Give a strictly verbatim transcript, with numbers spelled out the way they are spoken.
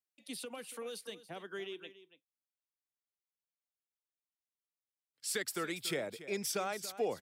Thank you so much for listening. Have a great evening. six thirty C H E D Inside Sport.